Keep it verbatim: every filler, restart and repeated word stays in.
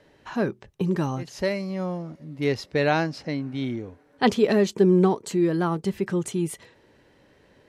hope in God. Segno di speranza in Dio. And he urged them not to allow difficulties